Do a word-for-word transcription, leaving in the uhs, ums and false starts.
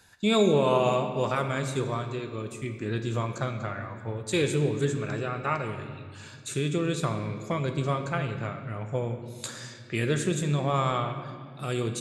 因为我我还蛮喜欢这个去别的地方看看，然后这也是我为什么来加拿大的原因，其实就是想换个地方看一看，然后别的事情的话，啊、呃有。